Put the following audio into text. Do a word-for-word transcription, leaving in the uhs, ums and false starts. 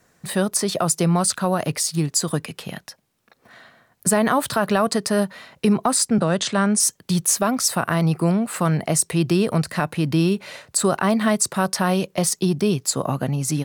vierzig aus dem Moskauer Exil zurückgekehrt. Sein Auftrag lautete, im Osten Deutschlands die Zwangsvereinigung von S P D und K P D zur Einheitspartei S E D zu organisieren.